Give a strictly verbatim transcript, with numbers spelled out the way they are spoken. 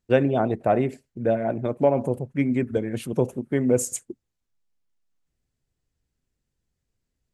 غنية عن التعريف. ده يعني احنا طلعنا متفقين جدا، يعني مش متفقين بس.